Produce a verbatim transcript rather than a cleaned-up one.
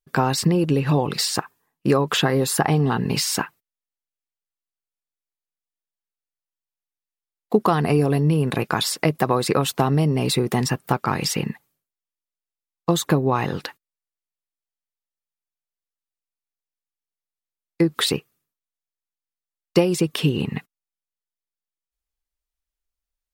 Sneedley Hallissa, Yorkshiressa Englannissa. Kukaan ei ole niin rikas, että voisi ostaa menneisyytensä takaisin. Oscar Wilde. yksi. Daisy Keane.